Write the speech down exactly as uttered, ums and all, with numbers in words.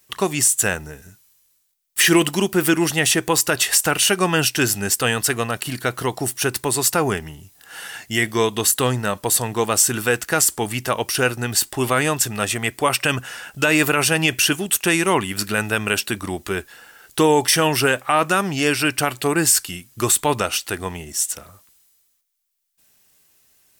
Początkowi sceny. Wśród grupy wyróżnia się postać starszego mężczyzny stojącego na kilka kroków przed pozostałymi. Jego dostojna, posągowa sylwetka, spowita obszernym, spływającym na ziemię płaszczem, daje wrażenie przywódczej roli względem reszty grupy. To książę Adam Jerzy Czartoryski, gospodarz tego miejsca.